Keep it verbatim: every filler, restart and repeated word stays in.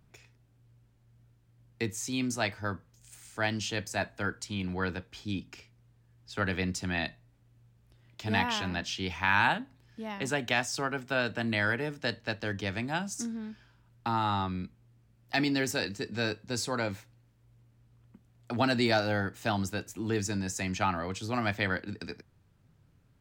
it seems like her friendships at thirteen were the peak sort of intimate connection yeah. that she had. Yeah. Is, I guess, sort of the, the narrative that, that they're giving us. Mm-hmm. Um, I mean, there's a, the, the sort of, one of the other films that lives in this same genre, which is one of my favorite,